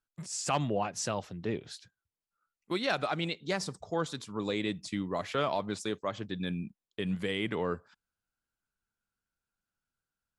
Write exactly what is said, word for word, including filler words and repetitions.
somewhat self-induced. Well, yeah, I mean, yes, of course it's related to Russia. Obviously, if Russia didn't invade or